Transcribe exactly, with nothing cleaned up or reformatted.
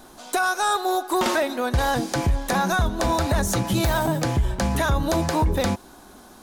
Taramu kupendwa naye, taramu nasikia, tamu kupendwa.